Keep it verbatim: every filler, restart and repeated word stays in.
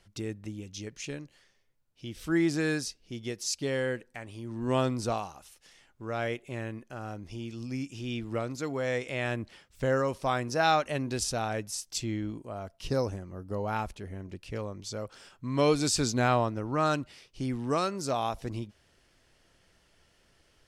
did the Egyptian. He freezes, he gets scared, and he runs off, right? And um, he le- he runs away, and Pharaoh finds out and decides to uh, kill him or go after him to kill him. So Moses is now on the run. He runs off, and he